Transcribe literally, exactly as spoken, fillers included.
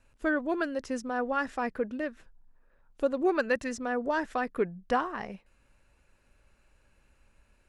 For a woman that is my wife I could live. For the woman that is my wife I could die.